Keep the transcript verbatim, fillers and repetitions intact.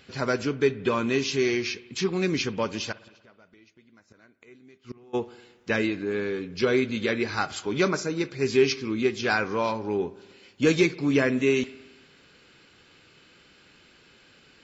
توجه به دانشش چگونه میشه باز شخصش کرد و بهش بگی مثلا علمت رو در جای دیگری حبس کن، یا مثلا یه پزشک رو، یه جراح رو، یا یک گوینده